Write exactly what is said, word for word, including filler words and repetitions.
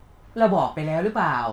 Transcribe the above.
เราบอกไปแล้วหรือเปล่า